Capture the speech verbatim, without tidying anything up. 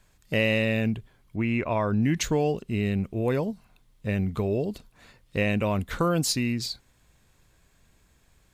and we are neutral in oil and gold, and on currencies